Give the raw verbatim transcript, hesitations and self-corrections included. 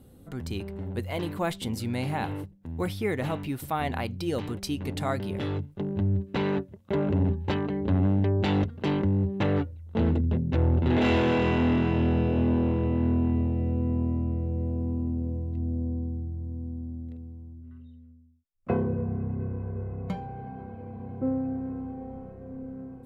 Boutique with any questions you may have. We're here to help you find ideal boutique guitar gear.